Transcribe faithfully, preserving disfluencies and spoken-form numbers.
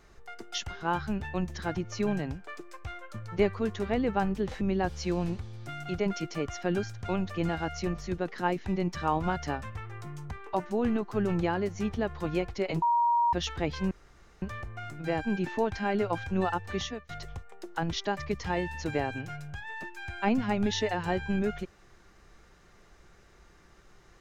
Sprachen und Traditionen. Der kulturelle Wandel, Assimilation, Identitätsverlust und generationsübergreifenden Traumata. Obwohl nur koloniale Siedlerprojekte versprechen, werden die Vorteile oft nur abgeschöpft, anstatt geteilt zu werden. Einheimische erhalten Möglichkeiten.